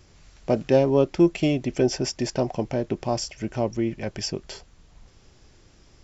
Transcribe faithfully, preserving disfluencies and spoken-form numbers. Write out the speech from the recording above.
but there were two key differences this time compared to past recovery episodes